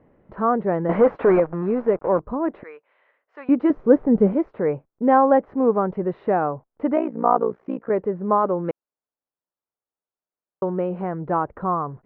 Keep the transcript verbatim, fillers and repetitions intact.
Tundra in the history of music or poetry, so you just listen to history. Now let's move on to the show. Today's model secret is model mayhem dot com.